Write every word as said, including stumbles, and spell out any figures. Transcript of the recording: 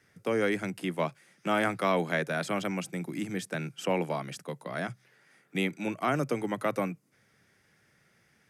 toi on ihan kiva, nämä on ihan kauheita ja se on semmoista niinku ihmisten solvaamista koko ajan. Niin mun ainut on, kun mä katon